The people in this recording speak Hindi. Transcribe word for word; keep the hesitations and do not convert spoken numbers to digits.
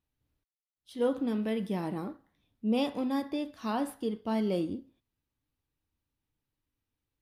श्लोक नंबर ग्यारह। मैं उन्हां ते खास किरपा लई